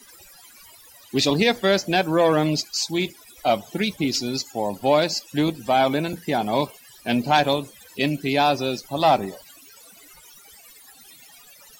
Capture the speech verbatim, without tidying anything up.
We shall hear first Ned Rorem's suite of three pieces for voice, flute, violin, and piano, entitled In Piazza's Palladio.